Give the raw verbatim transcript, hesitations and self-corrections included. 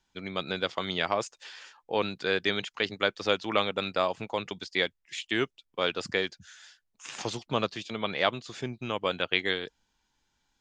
wenn du niemanden in der Familie hast. Und äh, dementsprechend bleibt das halt so lange dann da auf dem Konto, bis die halt stirbt, weil das Geld versucht man natürlich dann immer einen Erben zu finden, aber in der Regel